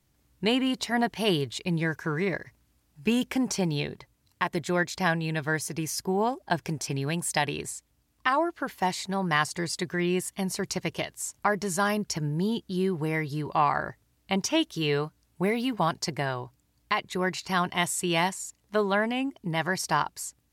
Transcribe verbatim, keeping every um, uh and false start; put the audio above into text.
Maybe turn a page in your career. Be continued at the Georgetown University School of Continuing Studies. Our professional master's degrees and certificates are designed to meet you where you are and take you where you want to go. At Georgetown S C S, the learning never stops.